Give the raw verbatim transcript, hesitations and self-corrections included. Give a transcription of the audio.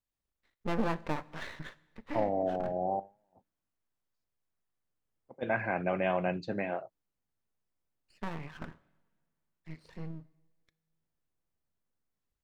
ได้เวลากลับ อ๋อก็เป็นอาหารแนวแนวนั้นใช่ไหมครับใช่ค่ะในเส้น